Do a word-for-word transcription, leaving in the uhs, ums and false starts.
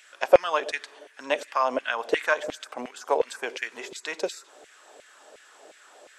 If I'm elected, in the next Parliament I will take actions to promote Scotland's fair trade nation status.